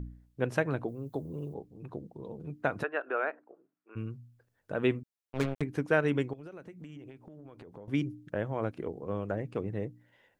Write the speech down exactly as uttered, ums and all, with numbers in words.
Ngân sách là cũng cũng cũng cũng cũng tạm chấp nhận được ấy. Ừm, tại vì mình thực thực ra thì mình cũng rất là thích đi những cái khu mà, kiểu, có Vin, đấy, hoặc là, kiểu, ờ, đấy, kiểu như thế.